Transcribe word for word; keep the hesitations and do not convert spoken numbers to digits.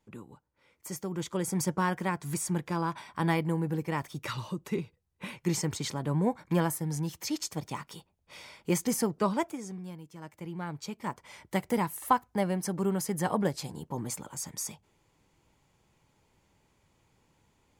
Cestou do školy jsem se párkrát vysmrkala a najednou mi byly krátký kalhoty. Když jsem přišla domů, měla jsem z nich tři čtvrťáky. Jestli jsou tohle ty změny těla, který mám čekat, tak teda fakt nevím, co budu nosit za oblečení, pomyslela jsem si.